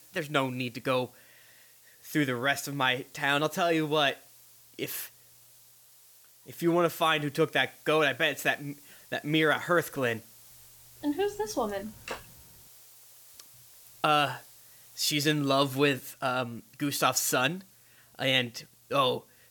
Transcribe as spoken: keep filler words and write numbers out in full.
there's no need to go through the rest of my town. I'll tell you what, if if you want to find who took that goat, I bet it's that that Mira Hearthglyn. And who's this woman? Uh, she's in love with um Gustav's son, and oh,